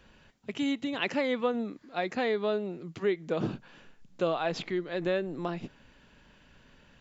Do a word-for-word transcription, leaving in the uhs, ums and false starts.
I keep eating. I can't even. I can't even break the the ice cream, and then my